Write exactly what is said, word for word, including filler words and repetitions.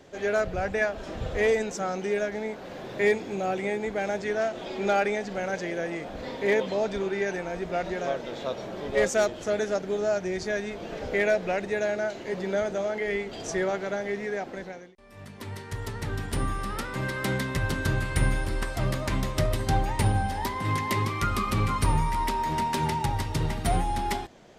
ਜਿਹੜਾ ਬਲੱਡ ਆ ਇਹ ਇਨਸਾਨ ਦੀ ਜਿਹੜਾ ਕਿ ਨਹੀਂ ਇਹ ਨਾਲੀਆਂ 'ਚ ਨਹੀਂ ਬਹਿਣਾ ਚਾਹੀਦਾ, ਨਾੜੀਆਂ 'ਚ ਬਹਿਣਾ ਚਾਹੀਦਾ ਜੀ। ਇਹ ਬਹੁਤ ਜ਼ਰੂਰੀ ਹੈ ਦੇਣਾ ਜੀ ਬਲੱਡ ਜਿਹੜਾ ਇਹ ਸਤ ਸਾਡੇ ਸਤਿਗੁਰੂ ਦਾ ਆਦੇਸ਼ ਹੈ ਜੀ। ਇਹ ਜਿਹੜਾ ਬਲੱਡ ਜਿਹੜਾ ਹੈ ਨਾ ਇਹ ਜਿੰਨਾ ਵੀ ਦੇਵਾਂਗੇ ਅਸੀਂ ਸੇਵਾ ਕਰਾਂਗੇ ਜੀ, ਇਹਦੇ ਆਪਣੇ ਫਾਇਦੇ ਲਈ।